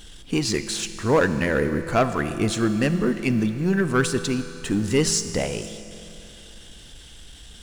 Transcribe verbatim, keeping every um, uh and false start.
His extraordinary recovery is remembered in the university to this day.